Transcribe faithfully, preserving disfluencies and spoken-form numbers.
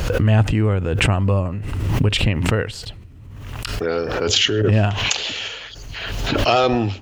Matthew or the trombone? Which came first? Yeah, that's true. Yeah. Um,